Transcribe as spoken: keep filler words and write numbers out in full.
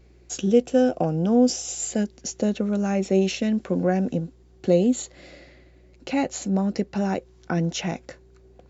little or no sterilisation programme in place, cats multiplied unchecked.